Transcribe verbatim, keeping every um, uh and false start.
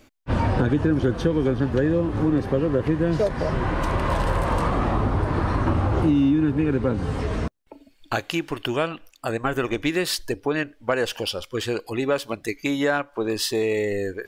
Aquí tenemos el choco que nos han traído, unas patatas fritas y unas migas de pan. Aquí en Portugal, además de lo que pides, te ponen varias cosas. Puede ser olivas, mantequilla, puede ser